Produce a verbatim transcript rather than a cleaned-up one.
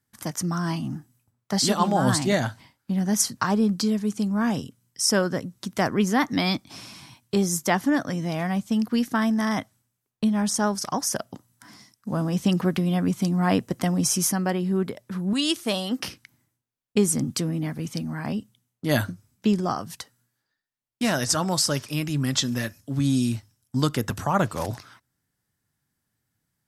that's mine. That should yeah, be almost, mine. Yeah. You know, that's I didn't do everything right. So that that resentment is definitely there. And I think we find that in ourselves also when we think we're doing everything right, but then we see somebody who we think isn't doing everything right. Yeah. Be loved. Yeah. It's almost like Andy mentioned that we look at the prodigal